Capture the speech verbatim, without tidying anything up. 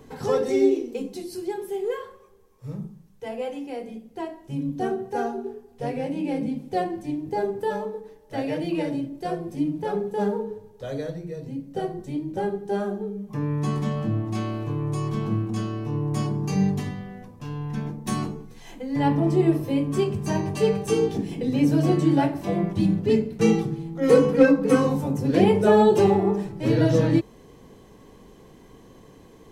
Credi. Et tu te souviens de celle-là? Hein? Tagadikadi tam tim tam tam, tagadikadi tam tim tam tam, tagadikadi tam tim tam tam, tagadikadi tam tim tam tam. La pendule fait tic-tac, tic-tic, les oiseaux du lac font pic-pic-pic, glou-glou-glou font tous les dindons, et la jolie